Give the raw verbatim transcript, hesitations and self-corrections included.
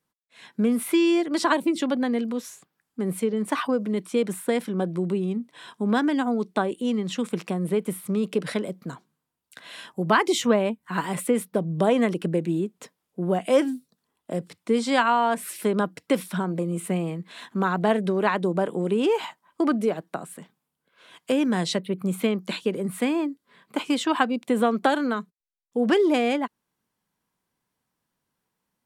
منصير مش عارفين شو بدنا نلبس، منصير نسحوب من تياب الصيف المدبوبين وما منعود طايقين نشوف الكنزات السميكة بخلقتنا. وبعد شوي على أساس ضبينا الكبابيت، وإذ بتجي عاصفة ما بتفهم بنيسان مع برد ورعد وبرق وريح وبتضيع الطاسة. إيه ما شتوة نيسان بتحكي الإنسان، بتحكي شو حبيبتي زنطرنا. وبالليل